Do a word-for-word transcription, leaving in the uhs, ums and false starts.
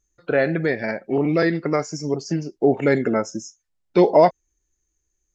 Trend में है online classes versus offline classes. तो